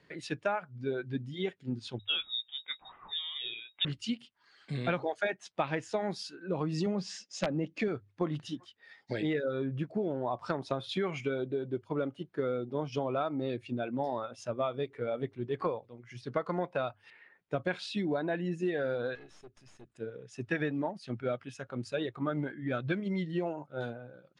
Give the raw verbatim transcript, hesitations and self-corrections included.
Ils se targuent de, de dire qu'ils ne sont pas politiques, mmh. alors qu'en fait, par essence, leur vision, ça n'est que politique. Oui. Et euh, du coup, on, après, on s'insurge de, de, de problématiques euh, dans ce genre-là, mais finalement, euh, ça va avec, euh, avec le décor. Donc, je ne sais pas comment tu as perçu ou analysé euh, cette, cette, euh, cet événement, si on peut appeler ça comme ça. Il y a quand même eu un demi-million, euh,